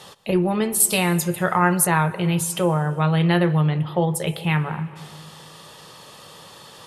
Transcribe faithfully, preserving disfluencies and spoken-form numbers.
A woman stands with her arms out in a store while another woman holds a camera.